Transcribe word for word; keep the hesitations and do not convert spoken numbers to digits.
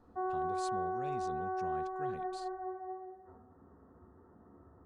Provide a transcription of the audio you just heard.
kind of small raisin or dried grapes.